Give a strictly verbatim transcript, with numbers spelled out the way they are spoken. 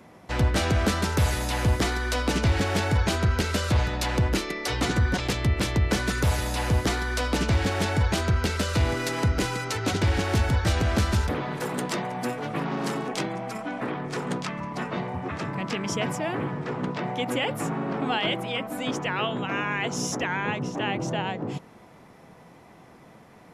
Könnt ihr mich jetzt hören? Geht's jetzt? Guck mal, jetzt, jetzt sehe ich Daumen. Ah, stark, stark, stark.